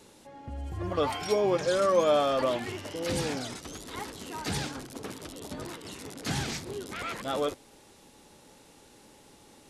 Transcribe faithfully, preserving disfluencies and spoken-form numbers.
I'm gonna throw an arrow at him. Boom. Not with.